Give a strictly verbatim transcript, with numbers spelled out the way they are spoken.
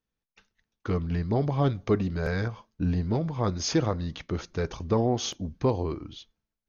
Comme les membranes polymères, les membranes céramiques peuvent être denses ou poreuses.